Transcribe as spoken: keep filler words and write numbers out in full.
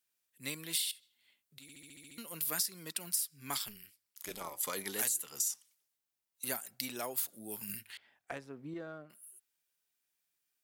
nämlich die und was sie mit uns machen. Genau, vor allem Letzteres. Also, ja, die Laufuhren. Also wir